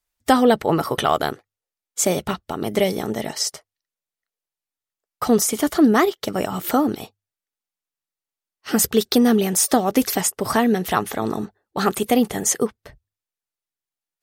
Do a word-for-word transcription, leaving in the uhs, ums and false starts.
Sluta hålla på med chokladen, säger pappa med dröjande röst. Konstigt att han märker vad jag har för mig. Hans blick är nämligen stadigt fäst på skärmen framför honom och han tittar inte ens upp.